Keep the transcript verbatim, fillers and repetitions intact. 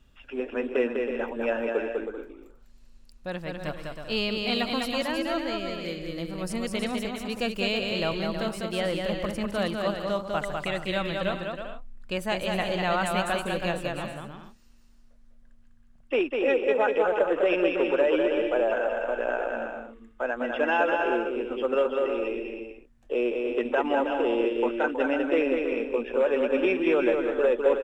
especialmente en las unidades de colegio. Perfecto. Eh, en los considerandos de, de, de la información que tenemos se explica que el aumento sería del tres por ciento del costo pasajero kilómetro, que esa es la, es la base de cálculo que hacen, ¿no? Sí, es bastante técnico por ahí para, para, para mencionar que nosotros eh, eh, intentamos eh, constantemente conservar el equilibrio, la estructura de costos